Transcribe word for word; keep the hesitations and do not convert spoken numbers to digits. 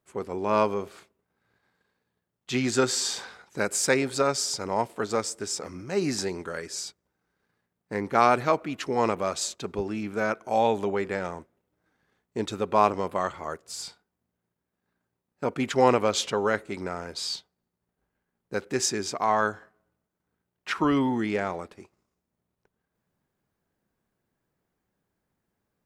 for the love of Jesus that saves us and offers us this amazing grace. And God, help each one of us to believe that all the way down into the bottom of our hearts. Help each one of us to recognize that this is our true reality.